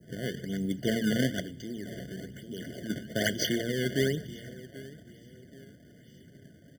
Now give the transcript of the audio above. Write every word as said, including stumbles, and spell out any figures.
does. I mean, we don't know how to do that with the privacy area agree.